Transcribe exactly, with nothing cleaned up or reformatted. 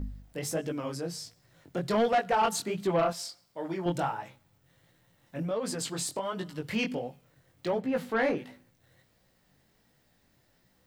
they said to Moses, "but don't let God speak to us, or we will die." And Moses responded to the people, "Don't be afraid.